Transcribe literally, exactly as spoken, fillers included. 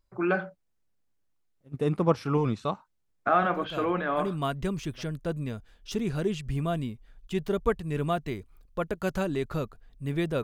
كلها. انت انت برشلوني صح؟ انا برشلوني اه. आणि माध्यम शिक्षण तज्ञ श्री हरीश भीमानी, चित्रपट निर्माते, पटकथा लेखक, निवेदक